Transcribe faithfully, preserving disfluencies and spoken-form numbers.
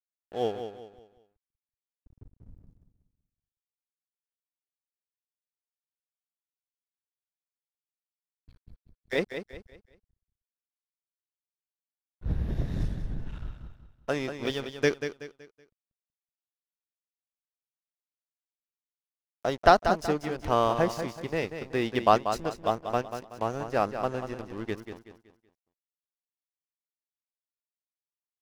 어. 에? 아니, 왜냐면 내가 내가 내가 아니 따뜻한 지역이면 다 할 수 있긴 해. 근데 이게 많지는 많 많 많은지 안 많은지는 모르겠어.